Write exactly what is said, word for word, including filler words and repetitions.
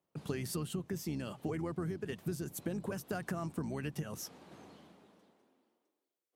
Play Social Casino. Void where prohibited. Visit spin quest dot com for more details.